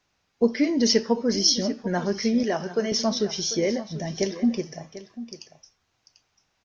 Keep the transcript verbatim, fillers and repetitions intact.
Aucune de ces propositions n'a recueilli la reconnaissance officielle d'un quelconque État.